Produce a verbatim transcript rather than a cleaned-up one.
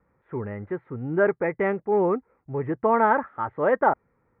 सुण्यांच्या सुंदर पेट्यांक पळोवन म्हज्या तोंडार हांसो येता.